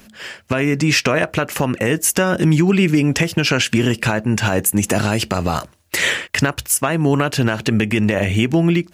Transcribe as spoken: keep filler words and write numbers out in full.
weil die Steuerplattform Elster im Juli wegen technischer Schwierigkeiten teils nicht erreichbar war. Knapp zwei Monate nach dem Beginn der Erhebung liegt